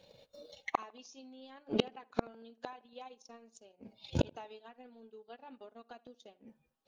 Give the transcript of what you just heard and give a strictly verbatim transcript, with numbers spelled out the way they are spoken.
Abisinian gerra kronikaria izan zen, eta Bigarren Mundu Gerran borrokatu zen.